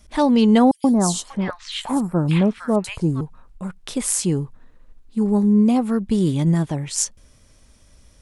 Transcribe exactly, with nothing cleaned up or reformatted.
Tell me no one else will ever make love to you or kiss you. You will never be another's.